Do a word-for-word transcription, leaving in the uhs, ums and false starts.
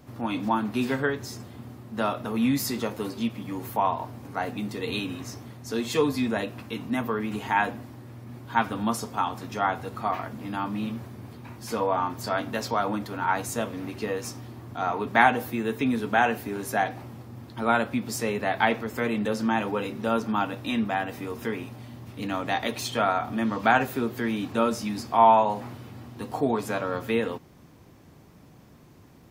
point one gigahertz, the the usage of those G P U will fall like into the eighties. So it shows you like it never really had have the muscle power to drive the card. You know what I mean? So um, so I, that's why I went to an i seven, because uh, with Battlefield, the thing is with Battlefield is that a lot of people say that Hyper thirteen doesn't matter what it does matter in Battlefield three. You know, that extra, remember Battlefield three does use all the cores that are available.